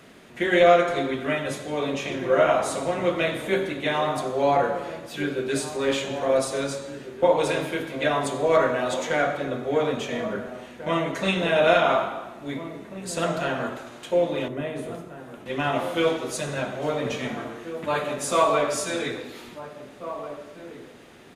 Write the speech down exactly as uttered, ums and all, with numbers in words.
Periodically, we drain this boiling chamber out. So one would make fifty gallons of water through the distillation process. What was in fifty gallons of water now is trapped in the boiling chamber. When we clean that out, we sometimes are totally amazed with the amount of filth that's in that boiling chamber. Like in Salt Lake City,